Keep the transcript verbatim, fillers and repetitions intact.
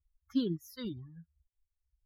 tillsyn